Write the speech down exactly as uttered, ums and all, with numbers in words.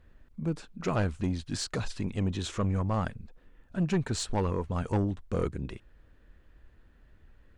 But drive these disgusting images from your mind, and drink a swallow of my old Burgundy.